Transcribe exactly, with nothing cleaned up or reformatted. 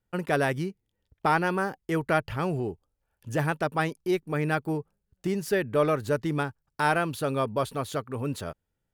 का लागि, पानामा एउटा ठाउँ हो जहाँ तपाईँ एक महिनाको तिन सय डलर जतिमा आरामसँग बस्न सक्नुहुन्छ।